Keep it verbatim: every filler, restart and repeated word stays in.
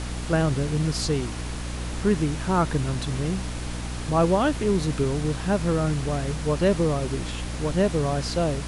flounder in the sea. Prithee hearken unto me. My wife Ilsebil will have her own way, whatever I wish, whatever I say.